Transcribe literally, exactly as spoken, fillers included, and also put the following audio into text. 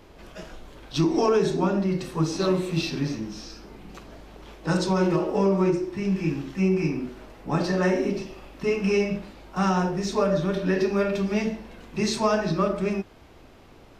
You always want it for selfish reasons. That's why you're always thinking, thinking, what shall I eat? Thinking, ah, this one is not relating well to me. This one is not doing